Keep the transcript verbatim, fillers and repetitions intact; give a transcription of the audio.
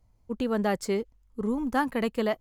கூட்டி வந்தாச்சு, ரூம் தான் கிடைக்கல.